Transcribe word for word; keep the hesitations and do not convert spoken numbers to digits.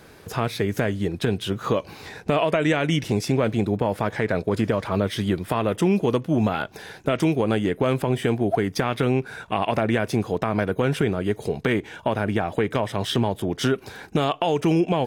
擦谁在饮鸩止渴。那澳大利亚力挺新冠病毒爆发开展国际调查呢，是引发了中国的不满。那中国呢也官方宣布会加征啊澳大利亚进口大麦的关税呢，也恐被澳大利亚会告上世贸组织。那澳中贸